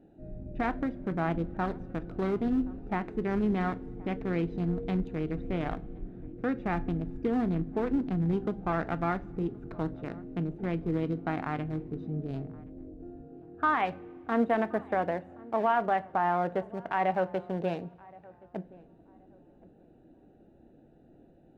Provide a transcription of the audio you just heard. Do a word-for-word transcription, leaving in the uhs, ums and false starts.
Trappers provided pelts for clothing, taxidermy mounts, decoration, and trader sale. Fur trapping is still an important and legal part of our state's culture and is regulated by Idaho Fish and Game. Hi, I'm Jennifer Struthers, a wildlife biologist with Idaho Fish and Game.